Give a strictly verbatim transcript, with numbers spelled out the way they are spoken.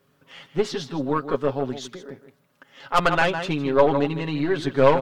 This is the work of the Holy Spirit. I'm a nineteen-year-old. Many, many years ago,